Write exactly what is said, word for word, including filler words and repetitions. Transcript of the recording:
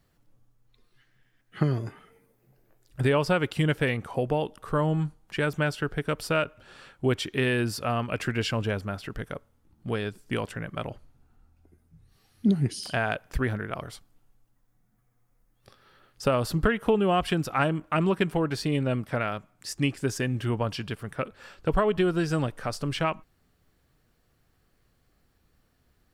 Huh. They also have a Cuneife and Cobalt Chrome Jazzmaster pickup set, which is um, a traditional Jazzmaster pickup with the alternate metal. Nice. At three hundred dollars. So some pretty cool new options. I'm I'm looking forward to seeing them kind of sneak this into a bunch of different... Co- They'll probably do these in like custom shop.